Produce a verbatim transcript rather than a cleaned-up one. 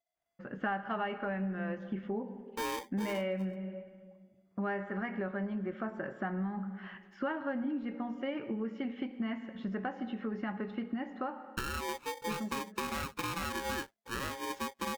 Ça travaille quand même euh, ce qu'il faut. Mais ouais, c'est vrai que le running, des fois, ça, ça me manque. Soit le running, j'ai pensé, ou aussi le fitness. Je sais pas si tu fais aussi un peu de fitness, toi?